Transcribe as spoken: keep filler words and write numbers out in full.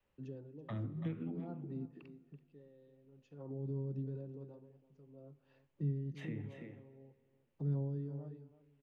del genere. L'ho Ah, visto più tardi perché non c'era modo di vederlo da me, insomma, il sì, cinema, avevamo, avevamo gli orari